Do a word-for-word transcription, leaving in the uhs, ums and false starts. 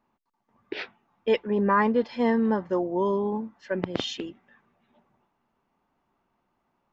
It reminded him of the wool from his sheep.